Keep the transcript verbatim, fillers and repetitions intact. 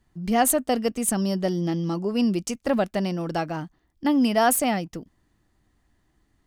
ಅಭ್ಯಾಸ ತರಗತಿ ಸಮಯದಲ್ ನನ್ ಮಗುವಿನ್ ವಿಚಿತ್ರ ವರ್ತನೆ ನೋಡ್ದಾಗ ನಂಗ್ ನಿರಾಸೆ ಆಯ್ತು.